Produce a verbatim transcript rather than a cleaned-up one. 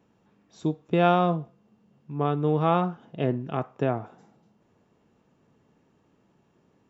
Suppiah Manohar and Atal